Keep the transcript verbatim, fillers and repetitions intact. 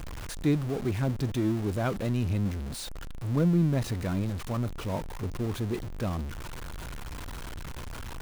did what we had to do without any hindrance, and when we met again at one o'clock reported it done.